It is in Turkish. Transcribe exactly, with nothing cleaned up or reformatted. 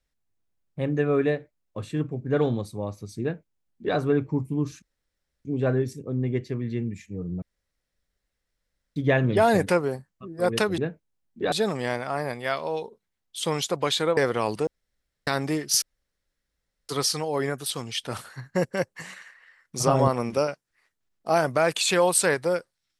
hem de böyle aşırı popüler olması vasıtasıyla biraz böyle kurtuluş mücadelesinin önüne geçebileceğini düşünüyorum ben. Ki gelmemiş Yani yani. tabii. Ya Öyle tabii öyle. Biraz canım, yani aynen. Ya o sonuçta başarı devraldı. Kendi sırasını oynadı sonuçta. aynen. Zamanında. Aynen, belki şey olsaydı